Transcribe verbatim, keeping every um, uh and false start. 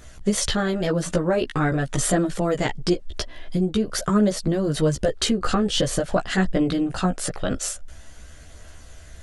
This time it was the right arm of the semaphore that dipped, and Duke's honest nose was but too conscious of what happened in consequence.